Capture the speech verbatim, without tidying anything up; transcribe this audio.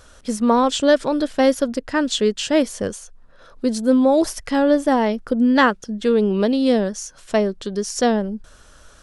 His march left on the face of the country traces which the most careless eye could not, during many years, fail to discern.